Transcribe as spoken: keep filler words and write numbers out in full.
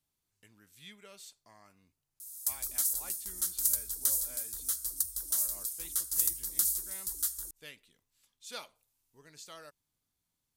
and reviewed us on Apple iTunes as well as our, our Facebook page and Instagram. Thank you. So, we're going to start our